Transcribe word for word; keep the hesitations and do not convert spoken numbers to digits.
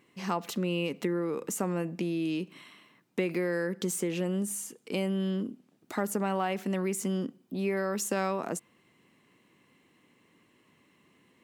helped me through some of the bigger decisions in parts of my life in the recent year or so.